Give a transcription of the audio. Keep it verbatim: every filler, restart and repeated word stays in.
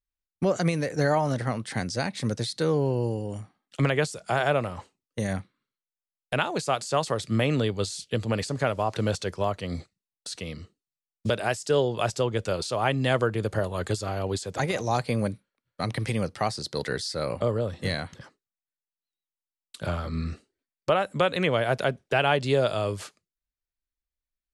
Well, I mean, they're all in the internal transaction, but they're still... I mean, I guess, I, I don't know. Yeah. And I always thought Salesforce mainly was implementing some kind of optimistic locking scheme. But I still I still get those. So I never do the parallel because I always hit that. I get locking when I'm competing with process builders. So Oh, really? Yeah. yeah. Um, But I, but anyway, I, I, that idea of